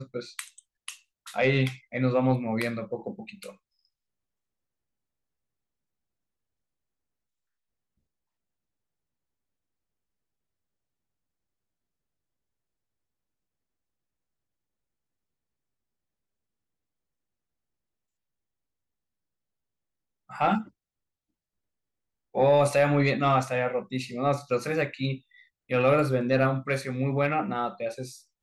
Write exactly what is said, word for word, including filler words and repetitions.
pues ahí, ahí nos vamos moviendo poco a poquito. Ajá. Oh, estaría muy bien. No, estaría rotísimo. No, si te los traes aquí y lo logras vender a un precio muy bueno, nada, te haces